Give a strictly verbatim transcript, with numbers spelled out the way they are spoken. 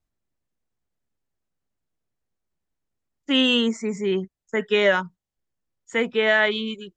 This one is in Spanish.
Sí, sí, sí, se queda, se queda ahí.